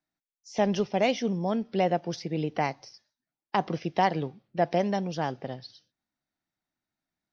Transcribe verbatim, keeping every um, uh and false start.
Se'ns ofereix un món ple de possibilitats. Aprofitar-lo depèn de nosaltres.